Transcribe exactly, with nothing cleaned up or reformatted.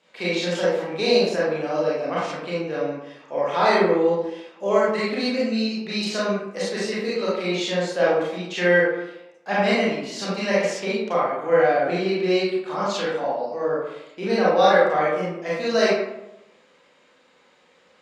Okay, just like from games that we know, like the Mushroom Kingdom or Hyrule, or they could even be, be some specific locations that would feature amenities, something like a skate park or a really big concert hall or even a water park. And I feel like